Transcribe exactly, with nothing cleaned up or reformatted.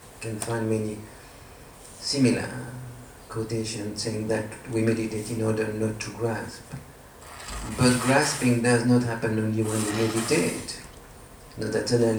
can find many similar quotations saying that we meditate in order not to grasp. But grasping does not happen only when we meditate. No, that's an